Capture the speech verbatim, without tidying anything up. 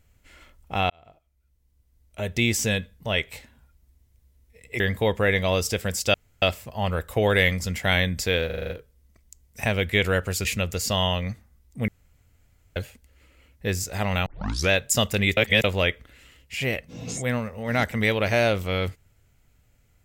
uh, a decent, like, you're incorporating all this different stuff on recordings and trying to have a good representation of the song when you is, I don't know, is that something you think of, like, shit, we don't, we're not going to be able to have a